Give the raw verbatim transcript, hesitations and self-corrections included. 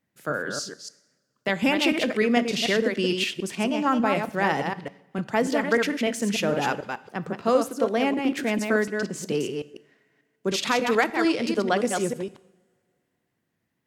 furs. Their handshake agreement to share the beach was hanging on by a thread when President Richard Nixon showed up and proposed that the land be transferred to the state, which tied directly into the legacy of